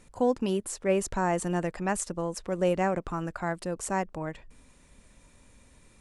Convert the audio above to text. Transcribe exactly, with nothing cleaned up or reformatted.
Cold meats, raised pies, and other comestibles were laid out upon the carved oak sideboard.